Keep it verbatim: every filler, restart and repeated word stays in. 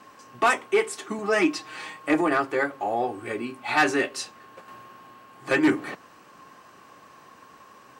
But it's too late. Everyone out there already has it. The nuke.